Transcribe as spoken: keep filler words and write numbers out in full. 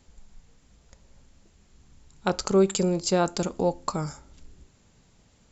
открой кинотеатр окко